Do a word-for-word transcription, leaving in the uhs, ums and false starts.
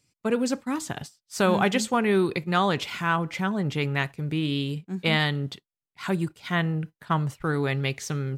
but it was a process. So mm-hmm. I just want to acknowledge how challenging that can be mm-hmm. and how you can come through and make some